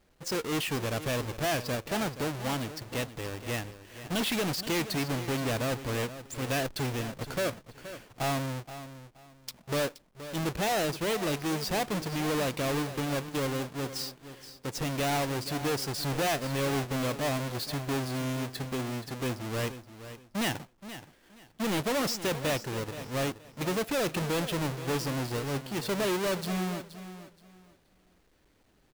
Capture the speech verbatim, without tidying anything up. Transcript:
It's an issue that I've had in the past. I kind of don't want it to get there again. I'm actually kind of scared to even bring that up or for that to even occur. Um, but in the past, right, like this happened to me where like I always bring up, yo, let's let's hang out, let's do this, let's do that, and they always bring up, oh, I'm just too busy, too busy, too busy, right? Now, you know, if I want to step back a little bit, right, because I feel like conventional wisdom is that, like, if somebody loves you,